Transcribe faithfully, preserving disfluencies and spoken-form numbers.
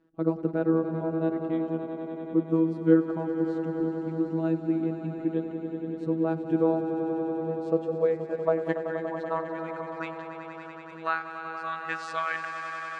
I got the better of him on that occasion. With those very confident, he was lively and impudent, and so laughed it off in such a way that my victory was not really complete. The laugh was on his side.